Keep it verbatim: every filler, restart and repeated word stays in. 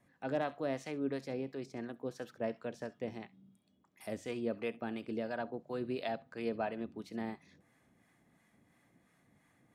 अगर आपको ऐसा ही वीडियो चाहिए तो इस चैनल को सब्सक्राइब कर सकते हैं ऐसे ही अपडेट पाने के लिए। अगर आपको कोई भी ऐप के बारे में पूछना है